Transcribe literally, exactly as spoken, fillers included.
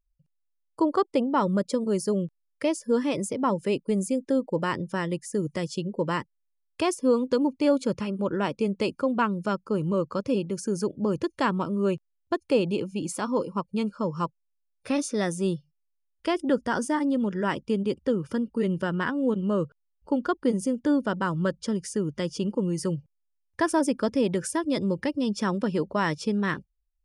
Cung cấp tính bảo mật cho người dùng, Cash hứa hẹn sẽ bảo vệ quyền riêng tư của bạn và lịch sử tài chính của bạn. Cash hướng tới mục tiêu trở thành một loại tiền tệ công bằng và cởi mở có thể được sử dụng bởi tất cả mọi người, bất kể địa vị xã hội hoặc nhân khẩu học. Cash là gì? Cash được tạo ra như một loại tiền điện tử phân quyền và mã nguồn mở, cung cấp quyền riêng tư và bảo mật cho lịch sử tài chính của người dùng. Các giao dịch có thể được xác nhận một cách nhanh chóng và hiệu quả trên mạng.